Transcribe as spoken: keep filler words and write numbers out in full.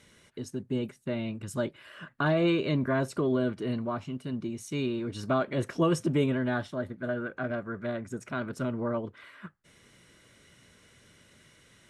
is the big thing because like I in grad school lived in Washington D C, which is about as close to being international I think that I've, I've ever been because it's kind of its own world.